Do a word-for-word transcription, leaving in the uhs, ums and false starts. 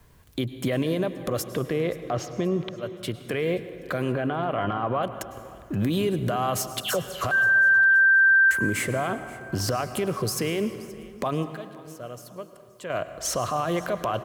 इत्यनेन प्रस्तुते अस्मिन् चलच्चित्रे कंगना रणावत, वीर दास मिश्रा, जाकिर हुसैन, पंकज सरस्वत च सहायकपात्र